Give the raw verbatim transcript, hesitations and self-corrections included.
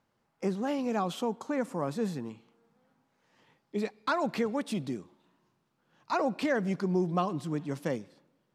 is laying it out so clear for us, isn't he? He said, I don't care what you do. I don't care if you can move mountains with your faith.